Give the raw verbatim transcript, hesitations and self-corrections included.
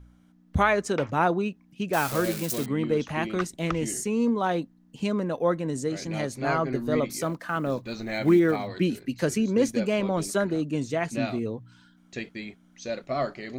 prior to the bye week, he got hurt against the Green Bay Packers, and it seemed like him and the organization right, now, has now developed some kind of weird beef because he missed the game on Sunday against Jacksonville. Now, take the S A T A power cable.